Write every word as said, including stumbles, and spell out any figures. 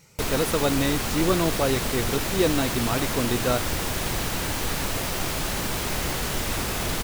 ಕೆಲಸವನ್ನೇ ಜೀವನೋಪಾಯಕ್ಕೆ ವೃತ್ತಿಯನ್ನಾಗಿ ಮಾಡಿಕೊಂಡಿದ್ದ